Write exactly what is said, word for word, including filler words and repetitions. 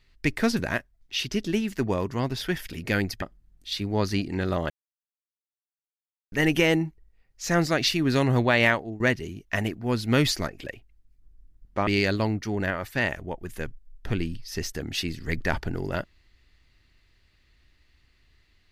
Because of that, she did leave the world rather swiftly, going to... But she was eaten alive. Then again, sounds like she was on her way out already, and it was most likely by a long drawn-out affair, what with the pulley system she's rigged up and all that.